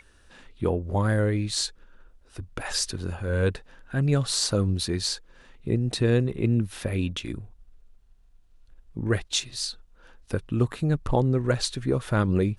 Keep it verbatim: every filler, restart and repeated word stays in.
your Wiries, the best of the herd, and your Soameses in turn invade you. Wretches, that looking upon the rest of your family